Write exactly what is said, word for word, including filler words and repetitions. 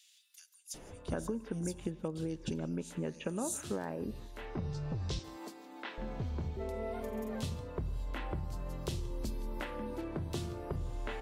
You are going to make use of it when you are making your jollof rice.